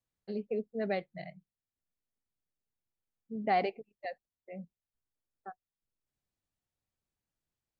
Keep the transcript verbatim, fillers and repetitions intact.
लेकिन उसमें बैठना है, डायरेक्ट नहीं जा सकते। हाँ,